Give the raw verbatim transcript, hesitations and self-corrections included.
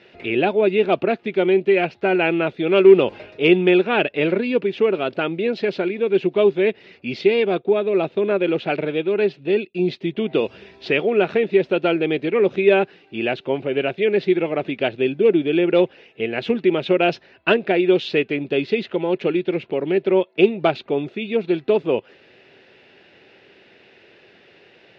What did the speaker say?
El agua llega prácticamente hasta la Nacional uno. En Melgar, el río Pisuerga también se ha salido de su cauce y se ha evacuado la zona de los alrededores del instituto. Según la Agencia Estatal de Meteorología y las confederaciones hidrográficas del Duero y del Ebro, en las últimas horas han caído setenta y seis coma ocho litros por metro en Vasconcillos del Tozo.